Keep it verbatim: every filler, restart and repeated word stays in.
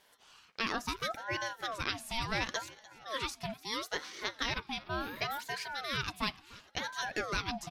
I also think one of the things that I see a lot is people just confuse the heck out of people with social media. It's like, it's eleven to